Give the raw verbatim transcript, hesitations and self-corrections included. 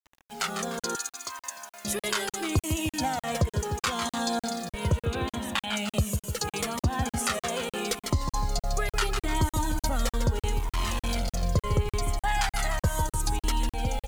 Trigger me like a gun, dangerous game. Ain't nobody safe. Breaking down from within. This house we live.